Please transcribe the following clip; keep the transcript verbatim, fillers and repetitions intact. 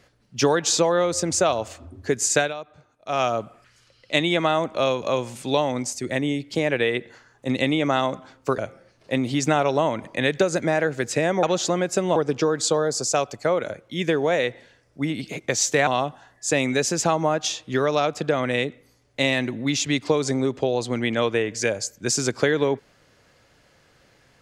George Soros himself could set up uh, any amount of, of loans to any candidate in any amount for, and he's not alone. And it doesn't matter if it's him or establish limits in law or the George Soros of South Dakota. Either way, we establish law saying this is how much you're allowed to donate, and we should be closing loopholes when we know they exist. This is a clear loophole.